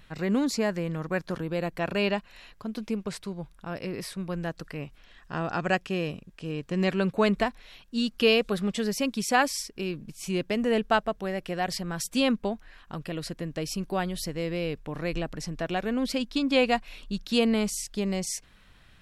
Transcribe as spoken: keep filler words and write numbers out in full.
renuncia de Norberto Rivera Carrera. ¿Cuánto tiempo estuvo? Es un buen dato que habrá que, que tenerlo en cuenta, y que pues muchos decían quizás eh, si depende del Papa puede quedarse más tiempo, aunque a los setenta y cinco años se debe por regla presentar la renuncia. ¿Y quién llega y quién es quién es